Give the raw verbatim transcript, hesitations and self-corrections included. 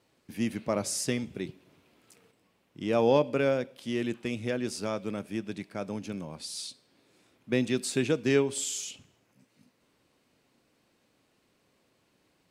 vive para sempre, e a obra que Ele tem realizado na vida de cada um de nós. Bendito seja Deus.